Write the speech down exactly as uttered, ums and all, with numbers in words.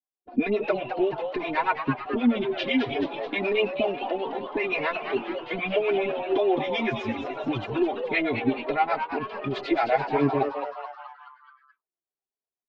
Nem tampouco tem ato punitivo e nem tampouco tem ato que monitorize os bloqueios do tráfico do Ceará.